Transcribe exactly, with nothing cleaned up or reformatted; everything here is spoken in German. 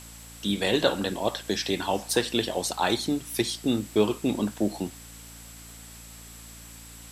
Die Wälder um den Ort bestehen hauptsächlich aus Eichen, Fichten, Birken und Buchen.